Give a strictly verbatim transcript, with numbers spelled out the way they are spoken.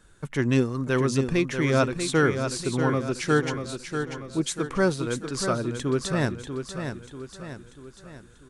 Afternoon, there was a patriotic service in one of the churches, which the president decided to attend.